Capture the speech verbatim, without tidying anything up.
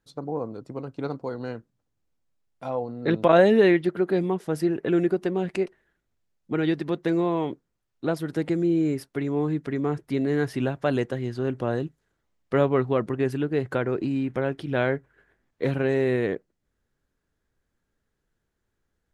Eso tampoco, no, tipo, no quiero tampoco irme a El un... pádel de ir yo creo que es más fácil. El único tema es que, bueno, yo tipo tengo la suerte de que mis primos y primas tienen así las paletas y eso del pádel para poder jugar, porque eso es lo que es caro. Y para alquilar es re...